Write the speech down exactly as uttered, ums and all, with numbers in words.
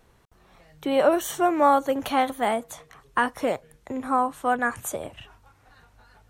Dwi wrth fy modd yn cerdded ac yn hoff o natur.